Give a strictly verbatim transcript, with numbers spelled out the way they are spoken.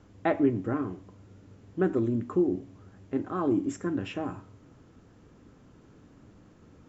Edwin Brown, Magdalene Khoo, and Ali Iskandar Shah.